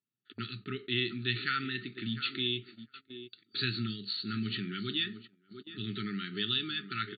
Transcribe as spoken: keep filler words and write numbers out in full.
No a pro, i necháme ty klíčky přes noc namočené ve vodě, potom to normálně vylejeme,